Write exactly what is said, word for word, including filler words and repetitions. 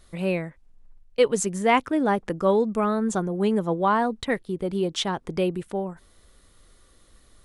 hair. It was exactly like the gold bronze on the wing of a wild turkey that he had shot the day before.